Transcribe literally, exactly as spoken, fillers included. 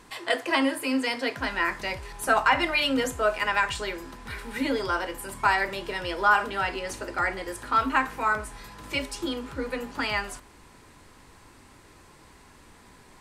That kind of seems anticlimactic. So I've been reading this book and I've actually really love it. It's inspired me, given me a lot of new ideas for the garden. It is Compact Farms, fifteen Proven Plans